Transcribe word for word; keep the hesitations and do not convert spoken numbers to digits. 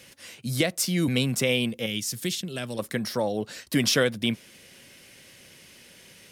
yet you maintain a sufficient level of control to ensure that the